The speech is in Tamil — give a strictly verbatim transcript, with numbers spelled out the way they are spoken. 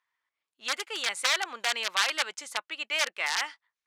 எதுக்கு என் சேலை முந்தானைய வாயில வச்சு சப்பிக்கிட்டே இருக்க?